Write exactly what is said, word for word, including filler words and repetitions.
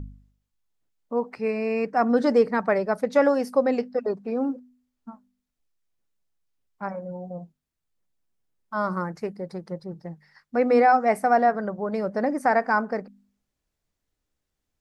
Okay, तो अब मुझे देखना पड़ेगा फिर। चलो इसको मैं लिख तो लेती हूँ। I know. हाँ हाँ, ठीक है ठीक है ठीक है। भाई मेरा वैसा वाला वो नहीं होता ना कि सारा काम करके।